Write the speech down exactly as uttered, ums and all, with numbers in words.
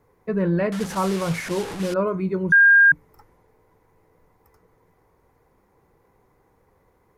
E dell'Ed Sullivan Show nei loro video musicali.